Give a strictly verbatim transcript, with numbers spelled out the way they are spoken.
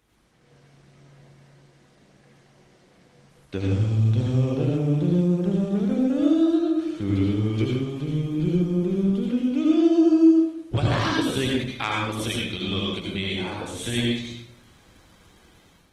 When I think, I think, look at me, I think.